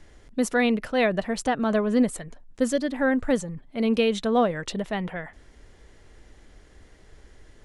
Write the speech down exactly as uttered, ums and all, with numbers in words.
Miss Vrain declared that her stepmother was innocent, visited her in prison, and engaged a lawyer to defend her.